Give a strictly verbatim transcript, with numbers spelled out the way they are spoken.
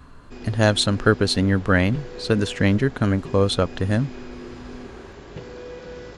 and have some purpose in your brain," said the stranger, coming close up to him.